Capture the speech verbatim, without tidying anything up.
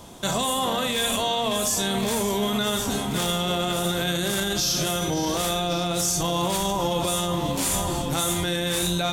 های آسمونم من عشقم و اصحابم همه